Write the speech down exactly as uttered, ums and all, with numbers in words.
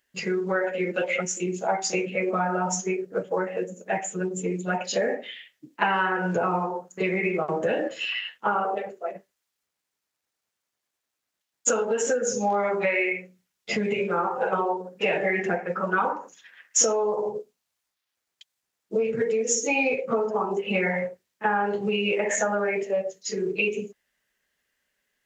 to where a few of the trustees actually came by last week before His Excellency's lecture, and um, they really loved it. Uh, next slide. So this is more of a two D map, and I'll get very technical now. So we produced the protons here, and we accelerated to eighty